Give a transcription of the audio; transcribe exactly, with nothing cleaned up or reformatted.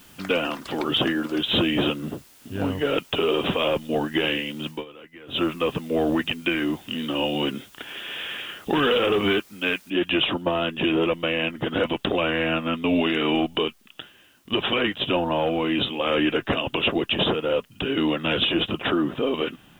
down for us here this season. Yeah. We got uh, five more games, but I guess there's nothing more we can do, you know, and we're out of it, and it, it just reminds you that a man can have a plan and the will, but the fates don't always allow you to accomplish what you set out to do, and that's just the truth of it.